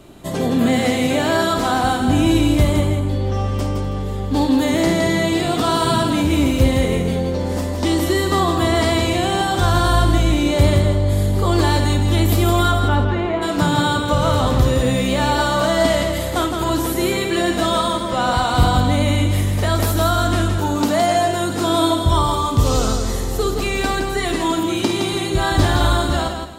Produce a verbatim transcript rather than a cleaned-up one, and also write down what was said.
Mon meilleur ami est, mon meilleur ami est, Jésus mon meilleur ami est. Quand la dépression a frappé à ma porte, Yahweh, impossible d'en parler, personne ne pouvait me comprendre.